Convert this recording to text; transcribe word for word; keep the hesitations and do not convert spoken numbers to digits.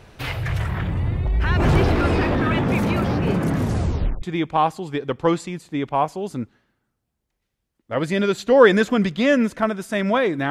Have additional sector retribution. To the apostles, the, the proceeds to the apostles, and that was the end of the story. And this one begins kind of the same way. Now